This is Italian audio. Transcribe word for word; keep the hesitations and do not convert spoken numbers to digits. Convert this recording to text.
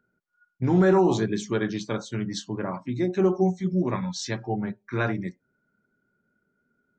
Numerose le sue registrazioni discografiche che lo configurano sia come clarinettista